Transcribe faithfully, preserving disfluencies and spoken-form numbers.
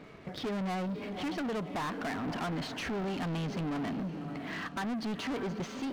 Q and A, here's a little background on this truly amazing woman. Anna Dutra is the C